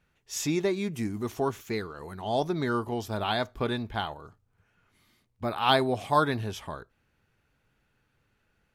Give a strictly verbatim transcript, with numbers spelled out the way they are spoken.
See that you do before Pharaoh and all the miracles that I have put in power, but I will harden his heart,